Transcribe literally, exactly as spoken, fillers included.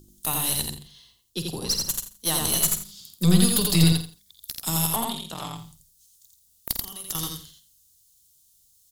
päiden ikuiset jäljet. Ja mä jututin ää, Anitaa, Anitan